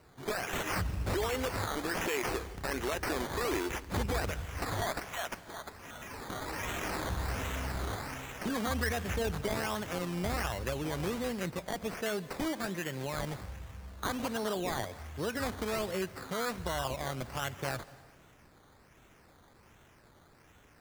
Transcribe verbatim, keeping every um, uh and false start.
Yes. Join the conversation and let's improve together. two hundred episodes down, and now that we are moving into episode two hundred one, I'm getting a little wild. We're going to throw a curveball on the podcast